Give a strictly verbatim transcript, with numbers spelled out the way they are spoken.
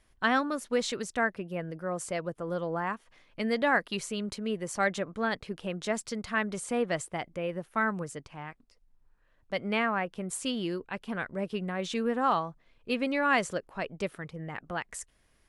"I almost wish it was dark again," the girl said with a little laugh. "In the dark, you seemed to me the Sergeant Blunt who came just in time to save us that day the farm was attacked. But now I can see you, I cannot recognize you at all. Even your eyes look quite different in that black skin."